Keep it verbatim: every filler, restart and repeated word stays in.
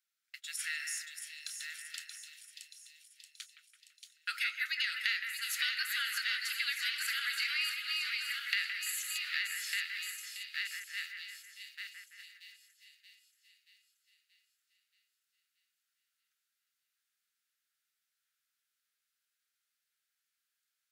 It just is. Okay, here we go. X. Let's focus on some particular things that we're doing. X.